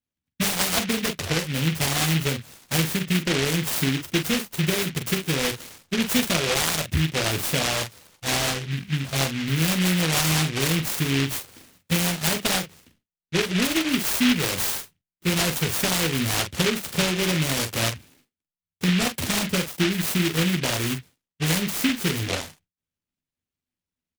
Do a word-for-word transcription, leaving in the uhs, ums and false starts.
You know, I've been to court many times, and I see people wearing suits, but just today in particular, there was just a lot of people I saw uh, uh, meandering around, wearing suits, and I thought, where, where do we see this in our society now, post-COVID America? In what context do we see anybody wearing suits anymore?